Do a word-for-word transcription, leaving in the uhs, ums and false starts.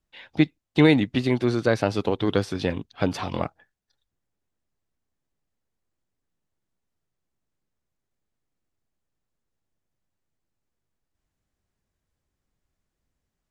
毕因为你毕竟都是在三十多度的时间很长嘛。